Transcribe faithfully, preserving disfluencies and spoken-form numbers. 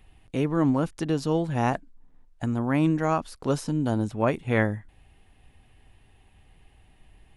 Abram lifted his old hat, and the raindrops glistened on his white hair.